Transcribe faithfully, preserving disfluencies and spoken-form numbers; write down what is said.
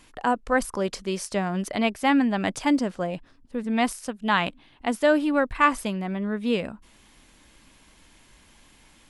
up briskly to these stones and examined them attentively through the mists of night, as though he were passing them in review.